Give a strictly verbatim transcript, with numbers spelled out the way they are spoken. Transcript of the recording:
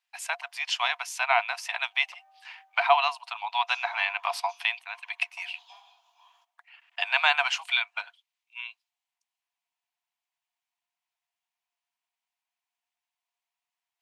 حسيتها بتزيد شويه، بس انا عن نفسي انا في بيتي بحاول اظبط الموضوع ده ان احنا نبقى صنفين ثلاثه بالكتير. انما انا بشوف لب... مم.